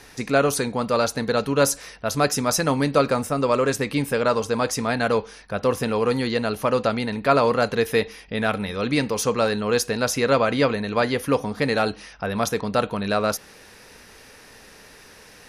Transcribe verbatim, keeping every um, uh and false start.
Y claros, en cuanto a las temperaturas, las máximas en aumento, alcanzando valores de quince grados de máxima en Haro, catorce en Logroño y en Alfaro, también en Calahorra, trece en Arnedo. El viento sopla del noreste en la sierra, variable en el valle, flojo en general, además de contar con heladas.